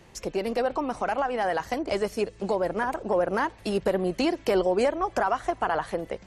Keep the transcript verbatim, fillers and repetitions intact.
que tienen que ver con mejorar la vida de la gente, es decir, gobernar, gobernar y permitir que el gobierno trabaje para la gente.